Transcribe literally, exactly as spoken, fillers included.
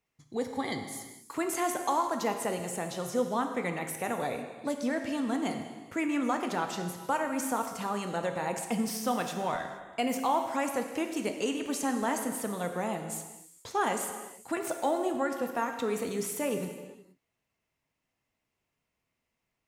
With Quince. Quince has all the jet-setting essentials you'll want for your next getaway, like European linen, premium luggage options, buttery soft Italian leather bags, and so much more. And is all priced at fifty to eighty percent less than similar brands. Plus, Quince only works with factories that use safe